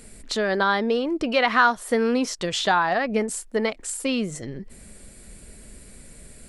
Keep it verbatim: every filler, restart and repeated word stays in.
and I mean to get a house in Leicestershire against the next season.